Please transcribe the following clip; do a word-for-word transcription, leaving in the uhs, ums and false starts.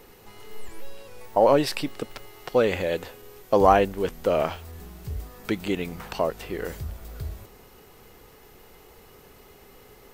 I'll always keep the playhead aligned with the beginning part here.